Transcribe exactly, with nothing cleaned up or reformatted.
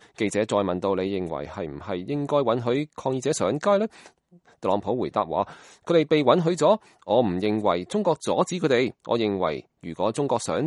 記者再問到你認為係唔係應該允許抗議者上街呢？特朗普回答話：佢哋被允許咗，我唔認為中國阻止佢哋，我認為如果中國想